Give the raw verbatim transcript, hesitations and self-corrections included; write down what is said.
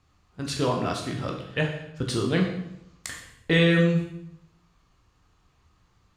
Han skriver om Lars Lilholt ja. For tiden, ikke? Øhm,